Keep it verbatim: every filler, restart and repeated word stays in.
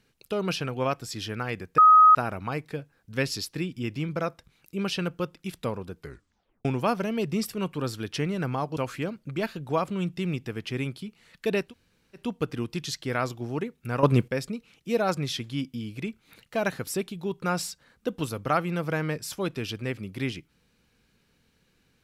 Той имаше на главата си жена и дете, стара майка, две сестри и един брат, имаше на път и второ дете. В онова време единственото развлечение на малко София бяха главно интимните вечеринки, където ето патриотически разговори, народни песни и разни шеги и игри караха всеки го от нас да позабрави на време своите ежедневни грижи.